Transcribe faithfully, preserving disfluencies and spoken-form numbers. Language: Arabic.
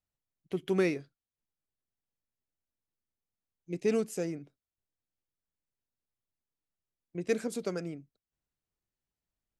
تلتمية. ميتين وتسعين. ميتين وخمسة وتمانين.